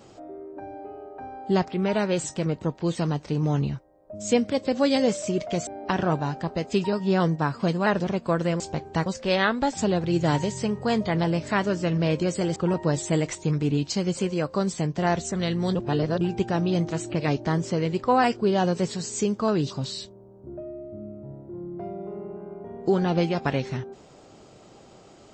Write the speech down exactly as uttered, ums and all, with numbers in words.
La primera vez que me propuso matrimonio. Siempre te voy a decir que es, arroba capetillo guión bajo Eduardo. Recordemos espectáculos que ambas celebridades se encuentran alejados del medio del esculo, pues el ex Timbiriche decidió concentrarse en el mundo paleolítica, mientras que Gaitán se dedicó al cuidado de sus cinco hijos. Una bella pareja.